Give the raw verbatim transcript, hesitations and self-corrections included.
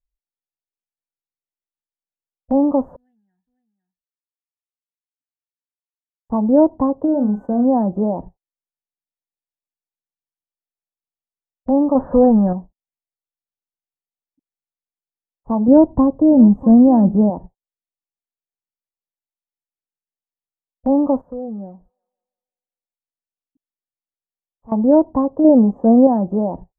Tengo sueño. Salió Taki de mi sueño ayer. Tengo sueño. Salió Taki de mi sueño ayer. Tengo sueño. Salió Taki de mi sueño ayer.